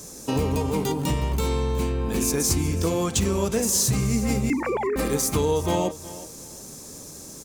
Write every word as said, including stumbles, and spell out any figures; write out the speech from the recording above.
Necesito yo decir, eres todo.